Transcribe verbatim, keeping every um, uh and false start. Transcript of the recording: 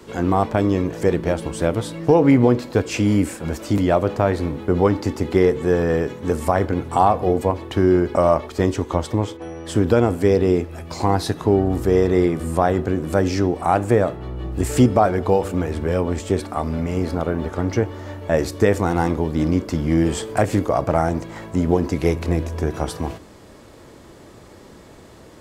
In my opinion, very personal service. What we wanted to achieve with T V advertising, we wanted to get the, the vibrant art over to our potential customers. So we've done a very classical, very vibrant visual advert. The feedback we got from it as well was just amazing around the country. It's definitely an angle that you need to use if you've got a brand that you want to get connected to the customer.